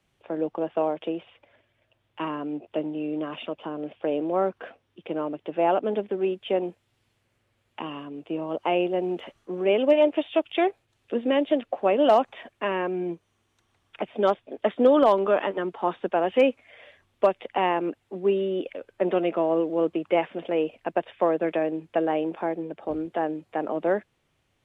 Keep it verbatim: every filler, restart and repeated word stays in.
for local authorities, um, the new national plan and framework, economic development of the region, um, the all-island railway infrastructure. It was mentioned quite a lot. Um, it's not, it's no longer an impossibility, but um, we in Donegal will be definitely a bit further down the line, pardon the pun, than, than other